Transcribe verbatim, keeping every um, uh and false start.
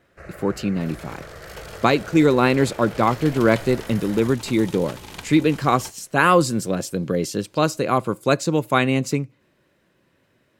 fourteen ninety-five. Bite Clear aligners are doctor-directed and delivered to your door. Treatment costs thousands less than braces, plus they offer flexible financing.